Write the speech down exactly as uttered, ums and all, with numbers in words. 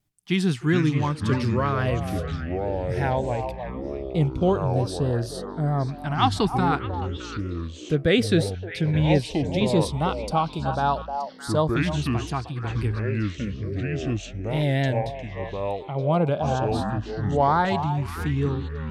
Jesus really wants to drive how, like, important this is. Um, and I also thought the basis to me is Jesus not talking about selfishness by talking about giving. And I wanted to ask, why do you feel